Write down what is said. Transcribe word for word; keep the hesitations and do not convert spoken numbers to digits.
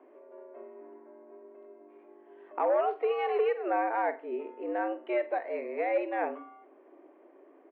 Awalos tingin liit na aki inangketa egay nang